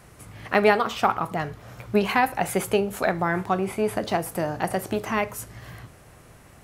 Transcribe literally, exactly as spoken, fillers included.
And we are not short of them. We have existing food environment policies such as the S S B tax,